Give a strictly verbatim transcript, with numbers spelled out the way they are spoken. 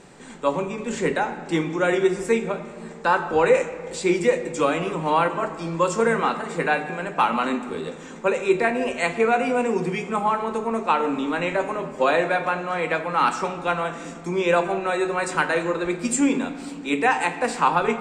তখন কিন্তু সেটা টেম্পোরারি বেসিসেই হয়। তারপরে সেই যে জয়েনিং হওয়ার পর তিন বছরের মাথায় সেটা আর কি মানে পার্মানেন্ট হয়ে যায়। ফলে এটা নিয়ে একেবারেই মানে উদ্বিগ্ন হওয়ার মতো কোনো কারণ নেই, মানে এটা কোনো ভয়ের ব্যাপার নয়, এটা কোনো আশঙ্কা নয়, তুমি এরকম নয় যে তোমায় ছাঁটাই করে দেবে, কিছুই না। এটা একটা স্বাভাবিক